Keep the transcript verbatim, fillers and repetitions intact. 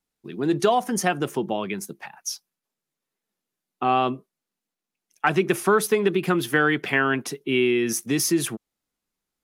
when the Dolphins have the football against the Pats, um, I think the first thing that becomes very apparent is this is